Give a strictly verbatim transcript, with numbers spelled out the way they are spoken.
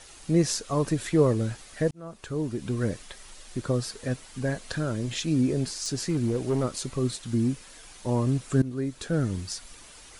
Miss Altifiorla had not told it direct, because at that time she and Cecilia were not supposed to be on friendly terms.